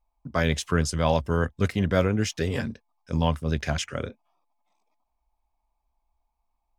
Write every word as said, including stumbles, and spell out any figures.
by an experienced developer looking to better understand the long-term tax credit.